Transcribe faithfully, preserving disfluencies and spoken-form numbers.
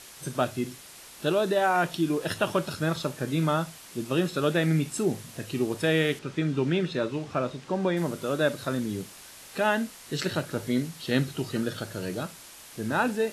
קצת בעתיד, אתה לא יודע כאילו איך אתה יכול לתכנן עכשיו קדימה לדברים שאתה לא יודע אם הם יצאו. אתה כאילו רוצה קלפים דומים שיעזרו לך לעשות קומבואים, אבל אתה לא יודע בכלל אם יהיו. כאן יש לך קלפים שהם פתוחים לך כרגע, ומעל זה